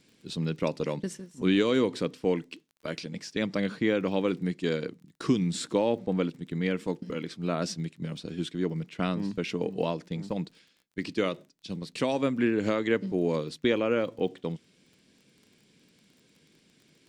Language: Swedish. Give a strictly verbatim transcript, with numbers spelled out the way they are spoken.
som ni pratade om. Precis. Och det gör ju också att folk verkligen extremt engagerade och har väldigt mycket kunskap om väldigt mycket mer. Folk börjar liksom lära sig mycket mer om så här, hur ska vi jobba med transfers och, och allting mm. sånt. Vilket gör att, att kraven blir högre mm. på spelare och de